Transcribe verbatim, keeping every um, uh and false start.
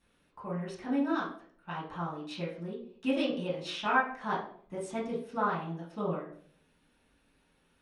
"Corner's coming off," cried Polly cheerfully, giving it a sharp cut that sent it flying on the floor.